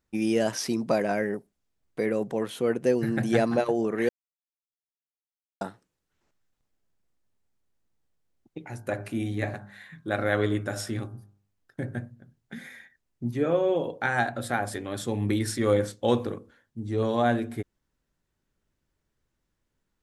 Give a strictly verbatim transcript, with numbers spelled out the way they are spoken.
mi vida sin parar, pero por suerte un día me aburrió. Hasta aquí ya la rehabilitación. Yo, ah, o sea, si no es un vicio, es otro. Yo al que